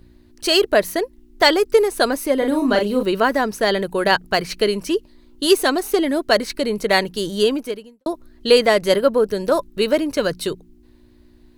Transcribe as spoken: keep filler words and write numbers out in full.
Chairperson తలెత్తిన సమస్యలను మరియు వివాదాంశాలను కూడా పరిష్కరించి, ఈ సమస్యలను పరిష్కరించడానికి ఏమి జరిగిందో లేదా జరగబోతుందో వివరించవచ్చు.